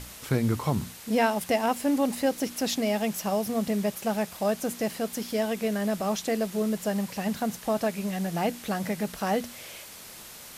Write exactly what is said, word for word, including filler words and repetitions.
Fällen gekommen? Ja, auf der A fünfundvierzig zwischen Ehringshausen und dem Wetzlarer Kreuz ist der vierzigjährige in einer Baustelle wohl mit seinem Kleintransporter gegen eine Leitplanke geprallt.